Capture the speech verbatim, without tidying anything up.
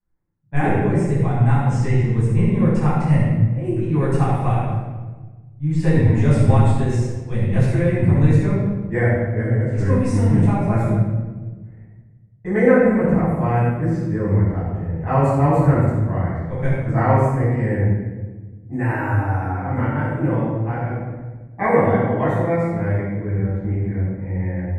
Bad Boys, if I'm not mistaken, was in your top ten, maybe your top five. You said you just watched this, when, yesterday? A couple days ago? Yeah, yeah, yesterday. This movie's still in your top five? It may not be in my top five. It's still in my top ten. I was I was kind of surprised. Okay. Because I was thinking, nah, I'm not, I, you know, I, I, I don't know. I, I watched it last night with uh, Tamika, and